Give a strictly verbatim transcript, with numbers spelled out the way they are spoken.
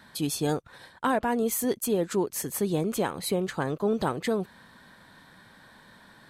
举行。阿尔巴尼斯借助此次演讲宣传工党政府